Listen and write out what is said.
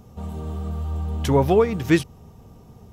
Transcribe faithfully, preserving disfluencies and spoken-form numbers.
To avoid visual